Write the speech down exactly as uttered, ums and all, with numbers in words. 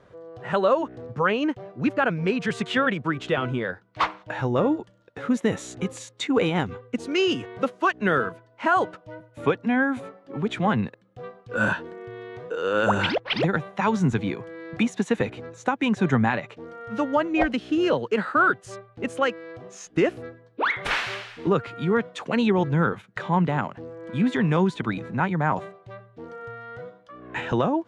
Hello? Brain? We've got a major security breach down here. Hello? Who's this? It's two A M It's me, the Foot Nerve. Help! Foot Nerve? Which one? Ugh. Ugh. There are thousands of you. Be specific. Stop being so dramatic. The one near the heel. It hurts. It's like stiff. Look, you're a twenty-year-old nerve. Calm down. Use your nose to breathe, not your mouth. Hello?